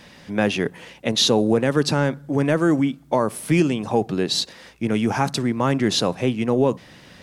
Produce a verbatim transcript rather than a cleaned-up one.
measure. And so whenever time, whenever we are feeling hopeless, you know, you have to remind yourself, hey, you know what?